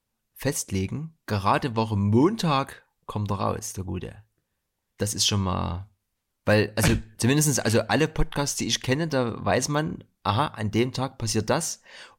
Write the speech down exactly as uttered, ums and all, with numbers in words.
festlegen. Gerade Woche Montag kommt er raus, der Gute. Das ist schon mal, weil, also zumindest, also alle Podcasts, die ich kenne, da weiß man, aha, an dem Tag passiert das.